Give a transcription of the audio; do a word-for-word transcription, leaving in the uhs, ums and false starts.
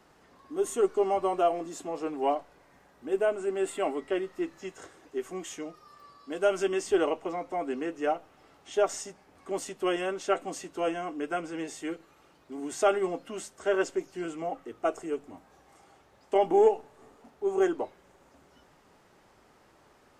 Monsieur le commandant d'arrondissement genevois, mesdames et messieurs en vos qualités, titres et fonctions, mesdames et messieurs les représentants des médias, chères concitoyennes, chers concitoyens, mesdames et messieurs, nous vous saluons tous très respectueusement et patriotement. Tambour, ouvrez le banc.